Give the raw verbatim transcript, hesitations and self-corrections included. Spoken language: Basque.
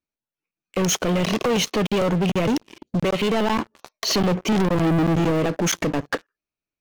Euskal Herriko historia hurbilari begirada selektiboa eman dio erakusketak.